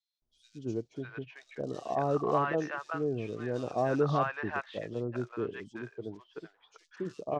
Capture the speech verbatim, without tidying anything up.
Düzelir çünkü yani aile ya ben şunu inanıyorum yani aile her şeydir. Yani ben özellikle bunu söylemek istiyorum. Çünkü a-